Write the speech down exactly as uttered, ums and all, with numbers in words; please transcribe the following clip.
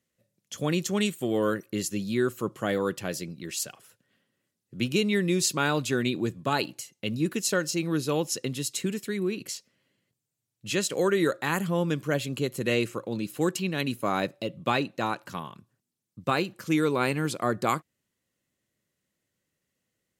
twenty twenty-four is the year for prioritizing yourself. Begin your new smile journey with Byte, and you could start seeing results in just two to three weeks. Just order your at-home impression kit today for only fourteen ninety-five at byte dot com. Byte clear liners are doc-